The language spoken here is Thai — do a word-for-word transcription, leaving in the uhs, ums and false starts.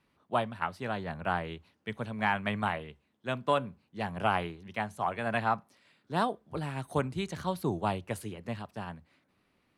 วัยมหาวิทยาลัยอย่างไรเป็นคนทำงานใหม่ๆเริ่มต้นอย่างไรมีการสอนกันนะครับแล้วเวลาคนที่จะเข้าสู่วัยเกษียณเนี่ยครับอาจารย์